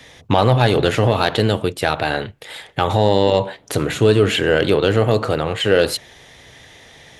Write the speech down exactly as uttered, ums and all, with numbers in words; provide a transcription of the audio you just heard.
忙的话，有的时候还真的会加班。然后怎么说，就是有的时候可能是。